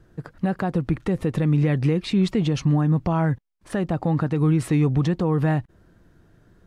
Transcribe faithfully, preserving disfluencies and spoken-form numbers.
nga katër pikë tetëdhjetë e tre miliardë lekë që ishte gjashtë muaj më parë, sa i takon kategorisë jo buxhetorëve.